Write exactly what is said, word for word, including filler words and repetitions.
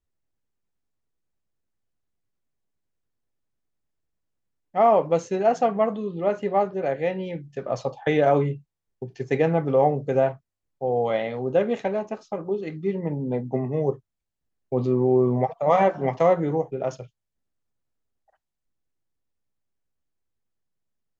اه بس للأسف برضو دلوقتي بعض الأغاني بتبقى سطحية قوي وبتتجنب العمق ده، و- وده بيخليها تخسر جزء كبير من الجمهور، ود- ومحتواها محتواها بيروح للأسف.